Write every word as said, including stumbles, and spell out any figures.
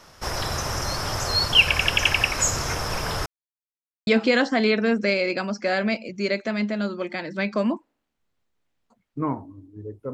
Yo quiero salir desde, digamos, quedarme directamente en los volcanes, ¿no hay cómo? No, directamente.